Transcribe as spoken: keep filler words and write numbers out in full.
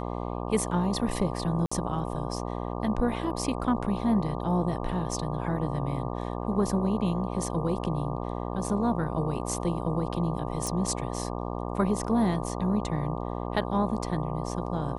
His eyes were fixed on those of Athos, and perhaps he comprehended all that passed in the heart of the man who was awaiting his awakening as a lover awaits the awakening of his mistress, for his glance, in return, had all the tenderness of love.